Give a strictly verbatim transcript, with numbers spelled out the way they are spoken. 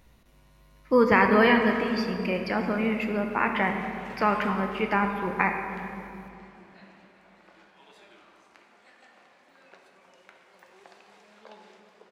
复杂多样的地形给交通运输的发展造成了巨大阻碍。